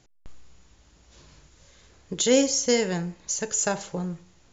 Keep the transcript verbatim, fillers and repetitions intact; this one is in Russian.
джей севен саксофон